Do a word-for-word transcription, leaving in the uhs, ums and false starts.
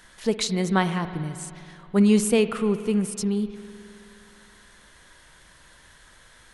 Affliction is my happiness. When you say cruel things to me,